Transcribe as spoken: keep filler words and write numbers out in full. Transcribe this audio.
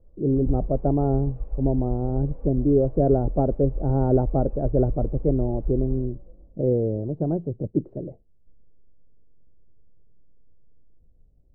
el mapa está más, como más extendido hacia las partes, a las partes, hacia las partes que no tienen, eh, ¿cómo se llama eso? Este, píxeles.